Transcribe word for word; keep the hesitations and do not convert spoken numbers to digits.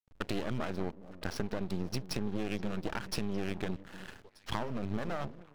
D M, also das sind dann die siebzehnjährigen und die achtzehnjährigen Frauen und Männer,